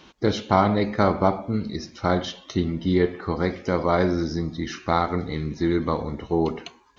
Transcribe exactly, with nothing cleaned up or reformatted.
Das Sparnecker Wappen ist falsch tingiert, korrekterweise sind die Sparen in Silber und Rot.